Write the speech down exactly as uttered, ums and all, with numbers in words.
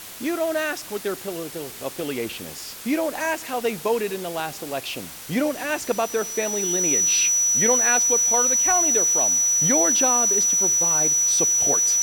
You don't ask what their political affiliation is. You don't ask how they voted in the last election. You don't ask about their family lineage. You don't ask what part of the county they're from. Your job is to provide support.